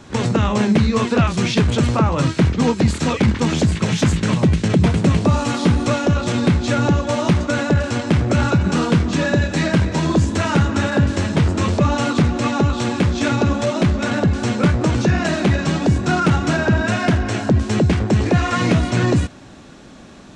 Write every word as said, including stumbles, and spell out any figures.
Poznałem i od razu się przespałem. Było blisko i to wszystko, wszystko. Mocno waży, waży ciało twe, pragnął ciebie usta me. Mocno waży, waży ciało twe, pragnął ciebie usta me. Grając